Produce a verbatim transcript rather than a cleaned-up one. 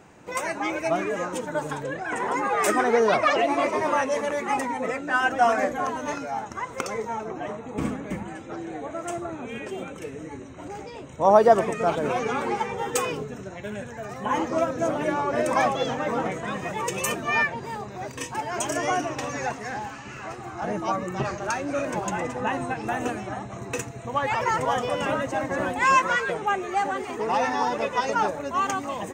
এখানে গেলে যাও একটা আর দাও ও হয়ে যাবে খুব তাড়াতাড়ি লাইন করো আপনারা আরে পাগল লাইন ধরে লাইন লাইন সবাই সবাই লাইনে চলে লাইন লাইন